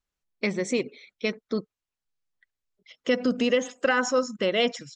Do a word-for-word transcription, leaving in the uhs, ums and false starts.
Es decir, que tú, que tú tires trazos derechos,